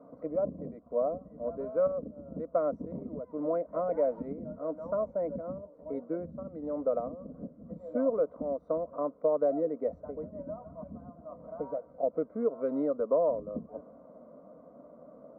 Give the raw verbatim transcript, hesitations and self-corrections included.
Les contribuables québécois ont déjà dépensé, ou à tout le moins engagé, entre cent cinquante et deux cents millions de dollars sur le tronçon entre Port-Daniel et Gaspé. Oui. On ne peut plus revenir de bord, là.